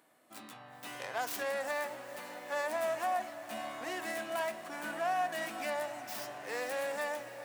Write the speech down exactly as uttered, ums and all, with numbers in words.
And I say, hey, hey, hey, living like we're renegades. Hey, hey.